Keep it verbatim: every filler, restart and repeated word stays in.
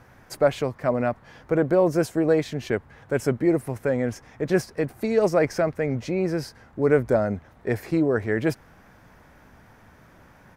special coming up, but it builds this relationship that's a beautiful thing. And it's, it just, it feels like something Jesus would have done if he were here. Just